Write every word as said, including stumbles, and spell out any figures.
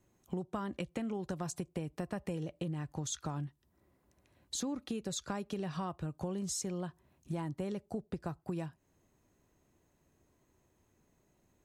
Lupaan, etten luultavasti tee tätä teille enää koskaan. Suurkiitos kaikille HarperCollinsilla. Jään teille kuppikakkuja